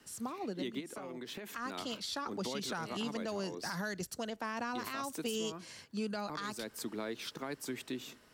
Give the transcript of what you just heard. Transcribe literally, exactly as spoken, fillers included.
smaller than Ihr me. Geht so eurem Geschäft I nach can't shop what she shop. Even though it, I heard it's twenty-five dollars outfit, zwar, you know, aber I ihr seid zugleich streitsüchtig